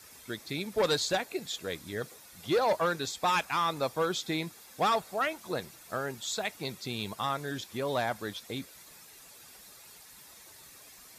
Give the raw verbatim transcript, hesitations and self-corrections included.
team for the second straight year. Gill earned a spot on the first team, while Franklin earned second team honors. Gill averaged eight